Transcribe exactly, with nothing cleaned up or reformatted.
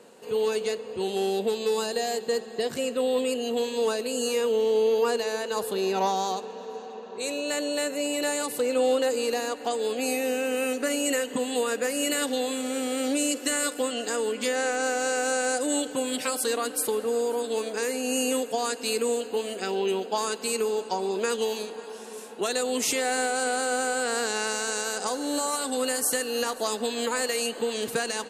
وجدتموهم ولا تتخذوا منهم وليا ولا نصيرا إلا الذين يصلون إلى قوم بينكم وبينهم ميثاق أو جاءوكم حصرت صدورهم أن يقاتلوكم أو يقاتلوا قومهم ولو شاء الله لسلطهم عليكم فلق